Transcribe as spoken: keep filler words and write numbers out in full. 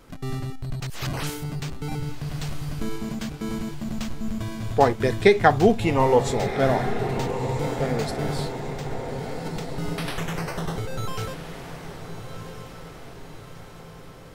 Poi perché Kabuki non lo so, però è lo stesso.